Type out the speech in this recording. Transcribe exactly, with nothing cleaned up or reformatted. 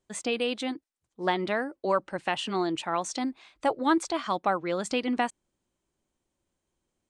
estate agent, lender, or professional in Charleston that wants to help our real estate investors